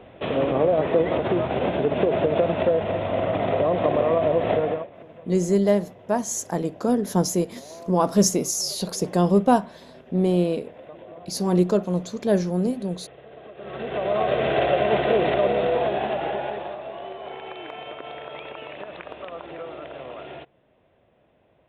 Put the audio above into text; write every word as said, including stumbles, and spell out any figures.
Les élèves passent à l'école, enfin c'est... Bon après c'est sûr que c'est qu'un repas, mais ils sont à l'école pendant toute la journée, donc...